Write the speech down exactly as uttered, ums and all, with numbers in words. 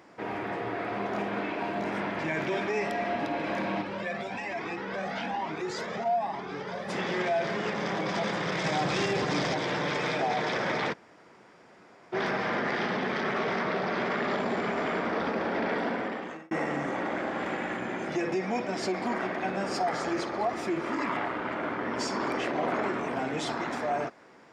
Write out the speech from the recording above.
qui a donné, qui a donné à des tas de gens l'espoir de continuer à vivre, de continuer à vivre, de continuer à... Il y a des mots d'un seul coup qui prennent un sens. L'espoir fait vivre. C'est vachement vrai, il y a un esprit de frère.